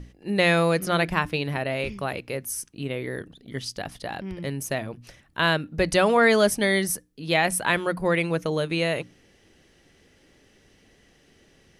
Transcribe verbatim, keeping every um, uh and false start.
No, it's mm. not a caffeine headache. Like it's, you know, you're you're stuffed up. Mm. And so, um, but don't worry, listeners. Yes, I'm recording with Olivia.